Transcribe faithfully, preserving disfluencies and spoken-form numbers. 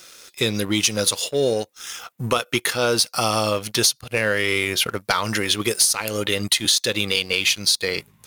in the region as a whole, but because of disciplinary sort of boundaries, we get siloed into studying a nation state.